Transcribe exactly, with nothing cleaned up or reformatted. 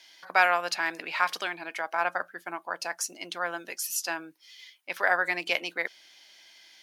talk about it all the time, that we have to learn how to drop out of our prefrontal cortex and into our limbic system if we're ever going to get any great